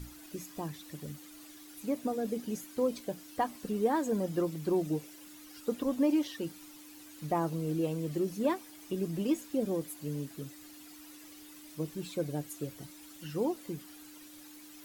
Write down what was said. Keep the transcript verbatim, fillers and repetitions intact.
фисташковым. Цвет молодых листочков так привязаны друг к другу, что трудно решить, давние ли они друзья или близкие родственники. Вот еще два цвета – желтый